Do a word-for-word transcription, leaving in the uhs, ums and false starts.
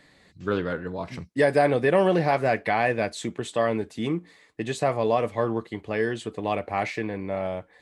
really ready to watch them. Yeah, Daniel, they don't really have that guy, that superstar on the team. They just have a lot of hardworking players with a lot of passion and uh,